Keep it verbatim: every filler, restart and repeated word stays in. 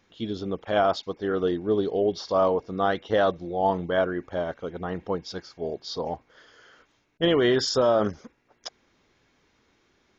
Makitas in the past, but they're the really old style with the NiCad long battery pack, like a nine point six volt. So anyways, um,